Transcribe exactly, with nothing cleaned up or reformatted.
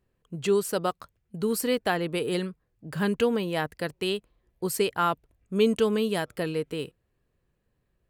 جو سبق دوسرے طالب علم گھنٹوں میں یاد کرتے اسے آپ منٹوں میں یاد کر لیتے۔